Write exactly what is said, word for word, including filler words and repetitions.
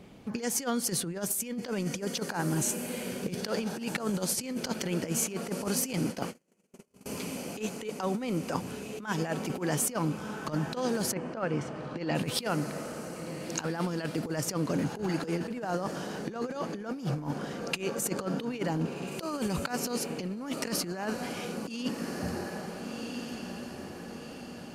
ampliación se subió a ciento veintiocho camas. Esto implica un doscientos treinta y siete por ciento. Este aumento, más la articulación con todos los sectores de la región, hablamos de la articulación con el público y el privado, logró lo mismo, que se contuvieran todos los casos en nuestra ciudad y